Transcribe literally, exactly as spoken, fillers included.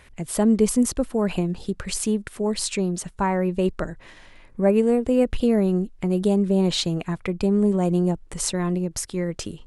At some distance before him he perceived four streams of fiery vapor, regularly appearing and again vanishing after dimly lighting up the surrounding obscurity.